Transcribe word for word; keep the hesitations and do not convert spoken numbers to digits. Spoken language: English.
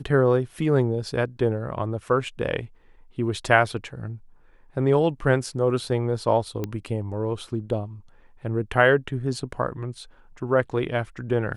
Involuntarily feeling this at dinner on the first day, he was taciturn, and the old prince, noticing this also, became morosely dumb, and retired to his apartments directly after dinner.